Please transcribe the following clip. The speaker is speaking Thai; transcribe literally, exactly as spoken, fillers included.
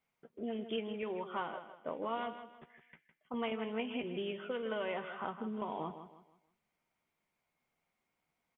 ยังกินอยู่ค่ะแต่ว่าทำไมมันไม่เห็นดีขึ้นเลยอะคะคุณหมอ